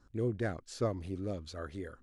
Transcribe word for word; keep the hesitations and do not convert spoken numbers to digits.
No doubt some he loves are here.